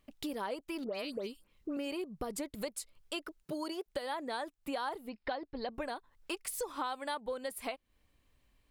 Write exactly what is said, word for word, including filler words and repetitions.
ਕਿਰਾਏ 'ਤੇ ਲੈਣ ਲਈ ਮੇਰੇ ਬਜਟ ਵਿੱਚ ਇੱਕ ਪੂਰੀ ਤਰ੍ਹਾਂ ਨਾਲ ਤਿਆਰ ਵਿਕਲਪ ਲੱਭਣਾ ਇੱਕ ਸੁਹਾਵਣਾ ਬੋਨਸ ਹੈ।